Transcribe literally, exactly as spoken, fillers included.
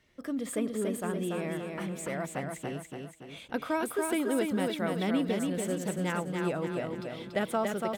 Welcome to Saint Louis on the Air. I'm Sarah Fensky. Across the Saint Louis Metro, many businesses have now reopened. That's also the